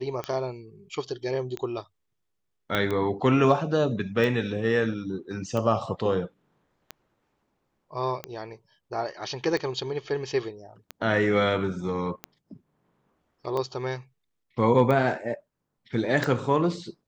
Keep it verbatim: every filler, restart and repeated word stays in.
جريمة فعلا، شفت الجرائم دي كلها. ايوه، وكل واحده بتبين اللي هي ال- السبع خطايا. اه يعني ده عشان كده كانوا مسميني فيلم سيفن يعني. ايوه بالظبط. خلاص تمام. فهو بقى في الاخر خالص